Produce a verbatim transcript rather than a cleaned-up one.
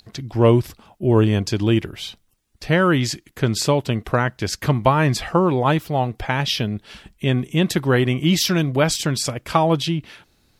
growth-oriented leaders. Terry's consulting practice combines her lifelong passion in integrating Eastern and Western psychology,